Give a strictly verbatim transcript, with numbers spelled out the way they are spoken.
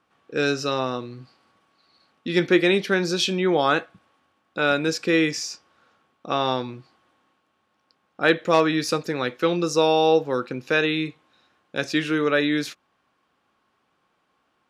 is um, you can pick any transition you want. Uh, in this case, um, I'd probably use something like film dissolve or confetti. That's usually what I use.